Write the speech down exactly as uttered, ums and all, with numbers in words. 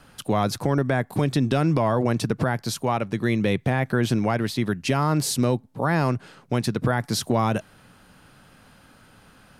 Squad's cornerback Quinton Dunbar went to the practice squad of the Green Bay Packers, and wide receiver John Smoke Brown went to the practice squad